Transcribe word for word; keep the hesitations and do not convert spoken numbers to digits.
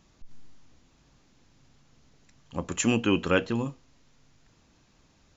а почему ты утратила